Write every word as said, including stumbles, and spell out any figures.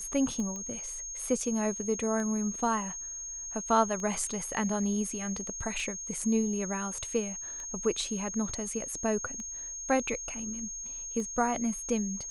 thinking all this, sitting over the drawing-room fire, her father restless and uneasy under the pressure of this newly aroused fear, of which he had not as yet spoken, Frederick came in, his brightness dimmed,